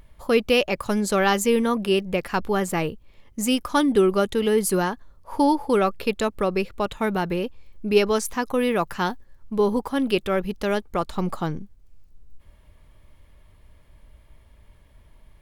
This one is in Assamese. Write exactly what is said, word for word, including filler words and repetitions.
সৈতে এখন জৰাজীৰ্ণ গেট দেখা পোৱা যায় যিখন দুৰ্গটোলৈ যোৱা সু-সুৰক্ষিত প্ৰৱেশপথৰ বাবে ব্যৱস্থা কৰি ৰখা বহুখন গেটৰ ভিতৰত প্ৰথমখন।